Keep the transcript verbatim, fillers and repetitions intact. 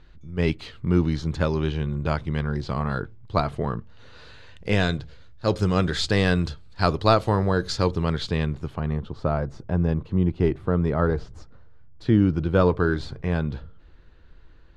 make movies and television and documentaries on our platform, and help them understand how the platform works, help them understand the financial sides, and then communicate from the artists to the developers and